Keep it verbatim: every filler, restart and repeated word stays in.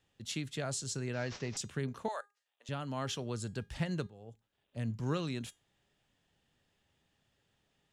the Chief Justice of the United States Supreme Court. John Marshall was a dependable and brilliant